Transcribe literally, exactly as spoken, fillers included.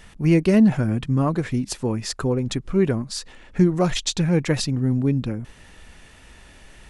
We again heard Marguerite's voice calling to Prudence, who rushed to her dressing-room window.